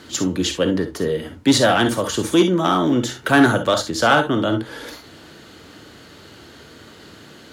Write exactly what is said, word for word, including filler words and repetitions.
schon gesprendet, äh, bis er einfach zufrieden war und keiner hat was gesagt und dann